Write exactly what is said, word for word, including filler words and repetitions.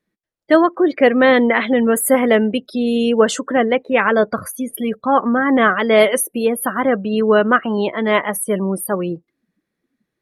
توكل كرمان، أهلا وسهلا بك وشكرا لك على تخصيص لقاء معنا على إس بي إس عربي، ومعي أنا آسيا الموسوي.